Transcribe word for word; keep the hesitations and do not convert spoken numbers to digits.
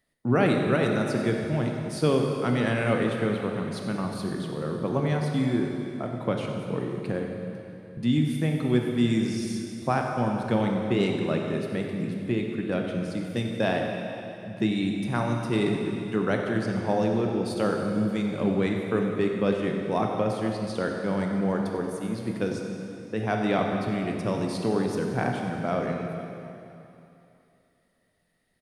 Right, right, and that's a good point. So, I mean, I know H B O is working on a spin-off series or whatever, but let me ask you, I have a question for you, okay? Do you think with these platforms going big like this, making these big productions, do you think that the talented directors in Hollywood will start moving away from big budget blockbusters and start going more towards these because they have the opportunity to tell these stories they're passionate about and